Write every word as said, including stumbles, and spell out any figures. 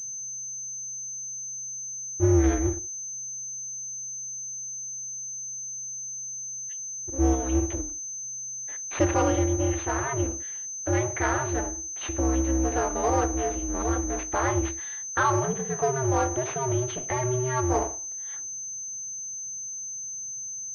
Muito. Você falou de aniversário, lá em casa, tipo, entre meus avós, minhas irmãs, meus pais, a única que comemora pessoalmente é minha avó.